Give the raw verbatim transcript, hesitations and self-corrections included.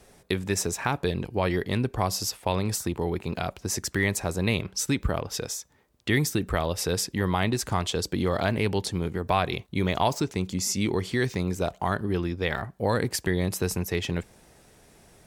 If this has happened while you're in the process of falling asleep or waking up, this experience has a name: sleep paralysis. During sleep paralysis, your mind is conscious, but you are unable to move your body. You may also think you see or hear things that aren't really there, or experience the sensation of